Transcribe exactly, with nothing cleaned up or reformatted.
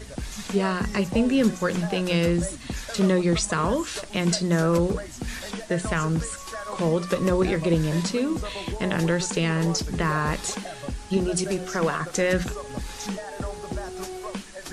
Yeah, I think the important thing is to know yourself and to know, this sounds cold, but know what you're getting into and understand that you need to be proactive